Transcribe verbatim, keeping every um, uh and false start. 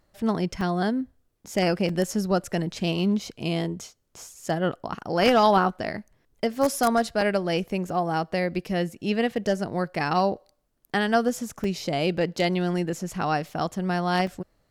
Definitely tell him, say, okay, this is what's going to change, and set it, lay it all out there. It feels so much better to lay things all out there, because even if it doesn't work out, and I know this is cliche, but genuinely this is how I felt in my life.